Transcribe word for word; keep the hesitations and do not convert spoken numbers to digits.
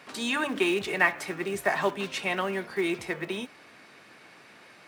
Do you engage in activities that help you channel your creativity?